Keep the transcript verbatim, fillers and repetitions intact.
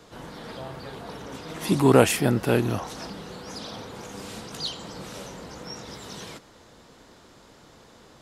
Figura świętego.